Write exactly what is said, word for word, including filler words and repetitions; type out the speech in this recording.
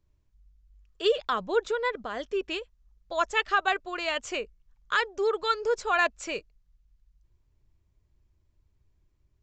এই আবর্জনার বালতিতে পচা খাবার পড়ে আছে আর দুর্গন্ধ ছড়াচ্ছে।